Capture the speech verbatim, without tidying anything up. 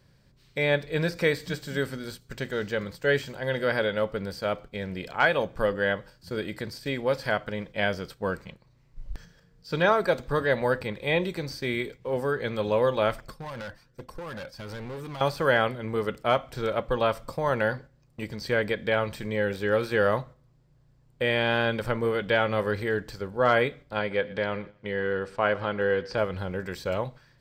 And in this case, just to do for this particular demonstration, I'm going to go ahead and open this up in the idle program so that you can see what's happening as it's working. So now I've got the program working, and you can see over in the lower left corner the coordinates. As I move the mouse around and move it up to the upper left corner, you can see I get down to near zero, zero. And if I move it down over here to the right, I get down near five hundred, seven hundred or so.